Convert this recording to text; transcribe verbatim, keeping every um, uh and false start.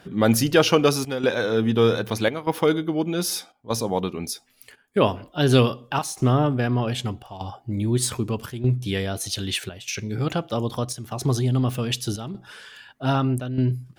Man sieht ja schon, dass es eine äh, wieder etwas längere Folge geworden ist. Was erwartet uns? Ja, also erstmal werden wir euch noch ein paar News rüberbringen, die ihr ja sicherlich vielleicht schon gehört habt, aber trotzdem fassen wir sie hier nochmal für euch zusammen. Ähm, dann